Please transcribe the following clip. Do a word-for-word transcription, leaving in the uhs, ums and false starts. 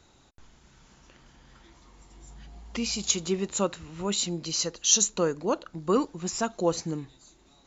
тысяча девятьсот восемьдесят шестой год был високосным